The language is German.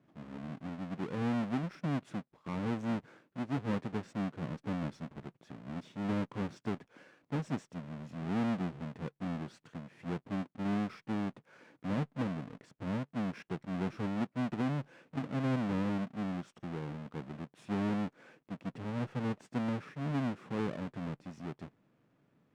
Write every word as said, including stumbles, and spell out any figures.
individuellen Wünschen zu Preisen, wie sie heute der Sneaker aus der Massenproduktion in China kostet. Das ist die Vision, die hinter Industrie vier Punkt null steht. Glaubt man den Experten, stecken wir schon mittendrin in einer neuen industriellen Revolution. Digital vernetzte Maschinen, vollautomatisierte